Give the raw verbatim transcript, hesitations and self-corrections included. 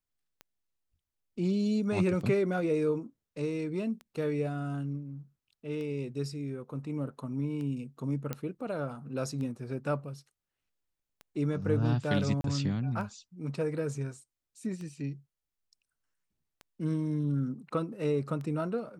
Y me ¿Cómo te dijeron fue? que me había ido eh, bien, que habían eh, decidido continuar con mi, con mi perfil para las siguientes etapas. Y me Ah, preguntaron, ah, felicitaciones. muchas gracias. Sí, sí, sí. Mm, con- eh, continuando,